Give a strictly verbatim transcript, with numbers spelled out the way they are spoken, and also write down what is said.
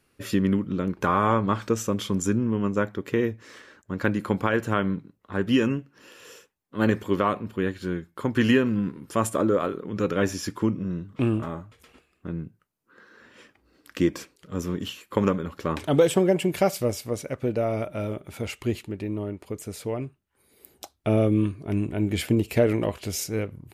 vier Minuten lang. Da macht das dann schon Sinn, wenn man sagt, okay, man kann die Compile-Time halbieren. Meine privaten Projekte kompilieren fast alle, alle unter dreißig Sekunden. Mhm. Ja, man geht. Also ich komme damit noch klar. Aber ist schon ganz schön krass, was, was Apple da äh, verspricht mit den neuen Prozessoren. Ähm, an, an Geschwindigkeit und auch das, äh,